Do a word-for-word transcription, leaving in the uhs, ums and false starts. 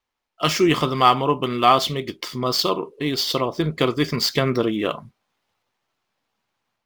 Acu yexdem Ɛemru ben Lɛaṣ mi yeṭṭef Maṣer, yesserɣ timkeṛḍit n Skandriya.